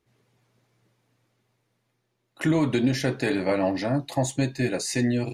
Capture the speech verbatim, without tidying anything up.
Claude de Neufchâtel-Valangin transmettait la seigneurie